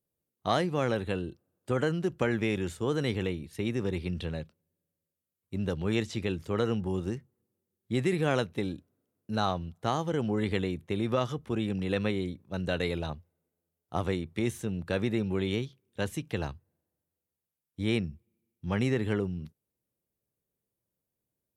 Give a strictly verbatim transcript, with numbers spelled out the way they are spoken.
ஆய்வாளர்கள் தொடர்ந்து பல்வேறு சோதனைகளை செய்து வருகின்றனர். இந்த முயற்சிகள் தொடரும்போது எதிர்காலத்தில் நாம் தாவர மொழிகளை தெளிவாக புரியும் நிலைமையை வந்தடையலாம். அவை பேசும் கவிதை மொழியை ரசிக்கலாம். ஏன் மனிதர்களும்